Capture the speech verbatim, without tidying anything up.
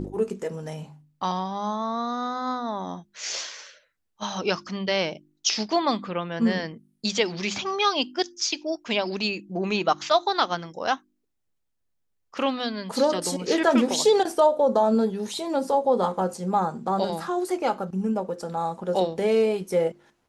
모르기 때문에. 아, 아, 야, 근데 죽음은 음. 그러면은 이제 우리 생명이 끝이고 그냥 우리 몸이 막 썩어 나가는 거야? 그러면은 진짜 그렇지. 너무 일단 슬플 것 같아. 육신은 썩어, 나는 육신은 썩어 나가지만 나는 어, 사후세계 아까 믿는다고 했잖아. 그래서 어, 내 이제